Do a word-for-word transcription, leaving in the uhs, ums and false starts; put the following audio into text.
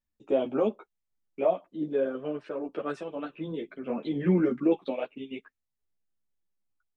C'était un bloc. Là, ils euh, vont faire l'opération dans la clinique. Genre, ils louent le bloc dans la clinique.